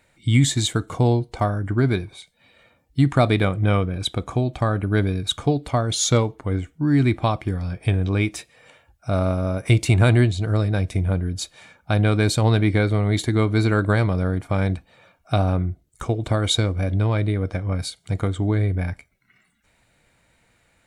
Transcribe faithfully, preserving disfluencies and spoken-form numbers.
Uses for coal tar derivatives. You probably don't know this, but coal tar derivatives, coal tar soap was really popular in the late uh, eighteen hundreds and early nineteen hundreds. I know this only because when we used to go visit our grandmother, we'd find um, coal tar soap. I had no idea what that was. That goes way back.